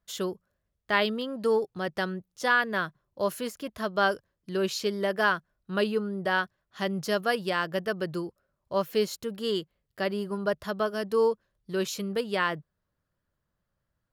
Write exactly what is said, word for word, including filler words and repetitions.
ꯁꯨ ꯇꯥꯏꯃꯤꯡꯗꯨ ꯃꯇꯝ ꯆꯥꯅ ꯑꯣꯐꯤꯁꯀꯤ ꯊꯕꯛ ꯂꯣꯏꯁꯤꯜꯂꯒ ꯃꯌꯨꯝꯗ ꯍꯟꯖꯕ ꯌꯥꯒꯗꯕꯗꯨ ꯑꯣꯐꯤꯁꯇꯨꯒꯤ ꯀꯔꯤꯒꯨꯝꯕ ꯊꯕꯛ ꯑꯗꯨ ꯂꯣꯏꯁꯤꯟꯕ ꯌꯥ